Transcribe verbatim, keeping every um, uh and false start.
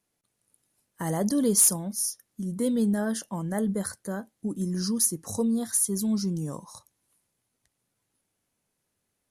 À l'adolescence, il déménage en Alberta où il joue ses premières saisons juniors.